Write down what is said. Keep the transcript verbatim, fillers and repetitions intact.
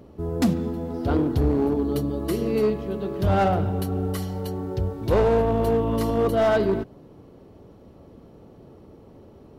Sanktuna Malichu the Kra, Lord, are you